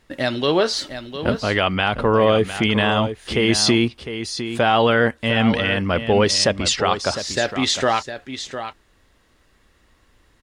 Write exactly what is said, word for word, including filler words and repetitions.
And Lewis. And Lewis. I got McElroy, Finau, Casey, Casey, Fowler, M, and my boy Sepi Straka. Sepi Straka.